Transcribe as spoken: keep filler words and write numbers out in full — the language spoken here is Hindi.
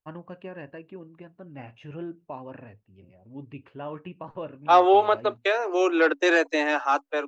इंसानों का क्या रहता है कि उनके अंदर नेचुरल पावर रहती है यार, वो दिखलावटी पावर नहीं हाँ, होती वो भाई। मतलब क्या वो लड़ते रहते हैं, हाथ पैर